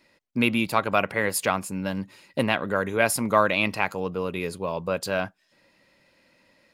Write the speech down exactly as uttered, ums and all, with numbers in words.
maybe you talk about a Paris Johnson then in that regard, who has some guard and tackle ability as well. But uh,